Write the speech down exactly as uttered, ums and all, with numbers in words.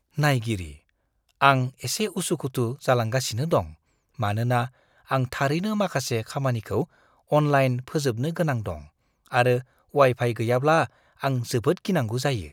नायगिरि: "आं एसे उसु-खुथु जालांगासिनो दं, मानोना आं थारैनो माखासे खामानिखौ अनलाइन फोजोबनो गोनां दं, आरो वाइ-फाइ गैयाब्ला आं जोबोद गिनांगौ जायो।"